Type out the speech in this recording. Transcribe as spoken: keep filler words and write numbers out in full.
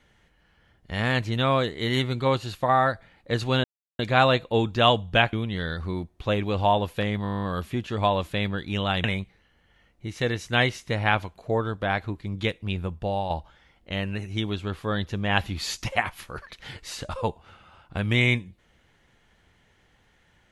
And, you know, it even goes as far as when a guy like Odell Beckham Junior, who played with Hall of Famer or future Hall of Famer Eli Manning, he said, it's nice to have a quarterback who can get me the ball. And he was referring to Matthew Stafford. So, I mean,